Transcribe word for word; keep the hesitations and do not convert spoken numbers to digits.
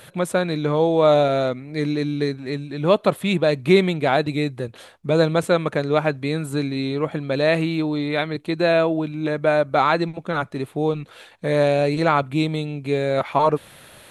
مثلا اللي هو ال- ال- ال- اللي هو الترفيه بقى، الجيمنج عادي جدا. بدل مثلا ما كان الواحد بينزل يروح الملاهي ويعمل كده، وبقى عادي ممكن على التليفون آه، يلعب جيمنج آه، حر.